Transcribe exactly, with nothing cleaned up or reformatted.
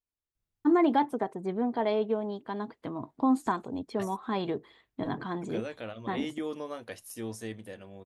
あんまりガツガツ自分から営業に行かなくても、コンスタントに注文入るような感じそっか、だから、まあ、営なんです。業のなんか必要性みたいなも